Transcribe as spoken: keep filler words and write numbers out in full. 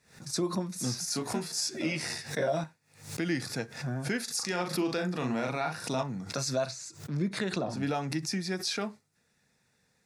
Zukunfts... Zukunfts-Ich ja. beleuchten. Ja. fünfzig Jahre Duodendron wäre recht lang. Das wäre wirklich lang. Also wie lange gibt es uns jetzt schon?